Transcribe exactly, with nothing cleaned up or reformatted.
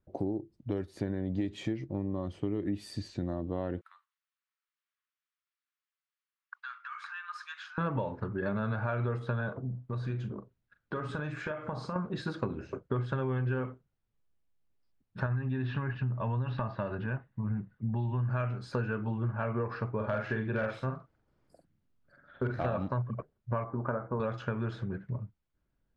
Oku, dört seneni geçir, ondan sonra işsizsin abi, harika. Dört seneyi nasıl geçirdiğine bağlı tabii. Yani hani her dört sene nasıl geçiriyor? Dört sene hiçbir şey yapmazsan işsiz kalıyorsun. Dört sene boyunca kendini geliştirmek için abanırsan sadece, bulduğun her staja, bulduğun her workshop'a, her şeye girersen öte Ya, taraftan farklı bir karakter olarak çıkabilirsin büyük ihtimalle.